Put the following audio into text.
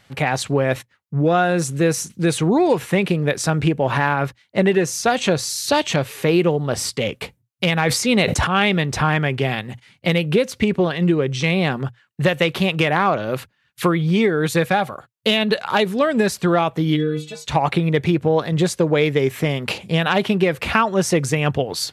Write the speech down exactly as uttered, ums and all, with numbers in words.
podcast with was this this rule of thinking that some people have, and it is such a such a fatal mistake. And I've seen it time and time again, and it gets people into a jam that they can't get out of for years, if ever. And I've learned this throughout the years, just talking to people and just the way they think. And I can give countless examples